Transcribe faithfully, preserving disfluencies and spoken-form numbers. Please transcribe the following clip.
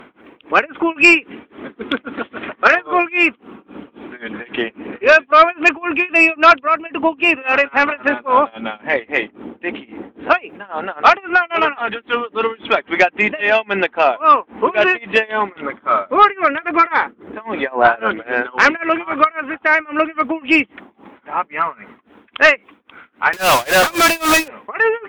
बड़े स्कूल की बड़े स्कूल की ये प्रोविंस में स्कूल की नहीं not brought me to Kuki or in San Francisco. No, no, no. Hey, hey, Dickie. Hey, no, no, no. What is no, no, no, no. Just a little respect. We got D J Elm in the car. Oh, who we got is D J Elm in the car. Who are you? Another Gora. Don't yell at him, man. I'm not looking for Goras this time. I'm looking for Kuki. Stop yelling. Hey. I know. I know. I'm not even. What is it?